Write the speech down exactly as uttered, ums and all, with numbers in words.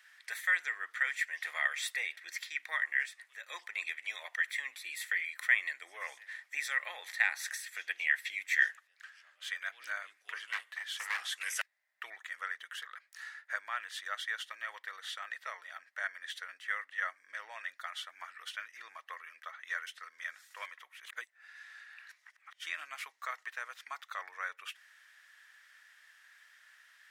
The further rapprochement of our state with key partners, the opening of new opportunities for Ukraine in the world, these are all tasks for the near future. Siinä presidentti Zelenski tulkin välityksellä. Hän mainitsi asiasta neuvotellessaan Italian pääministerin Giorgia Melonin kanssa mahdollisten ilmatorjuntajärjestelmien toimituksista. Kiinan asukkaat pitävät matkailurajoitusta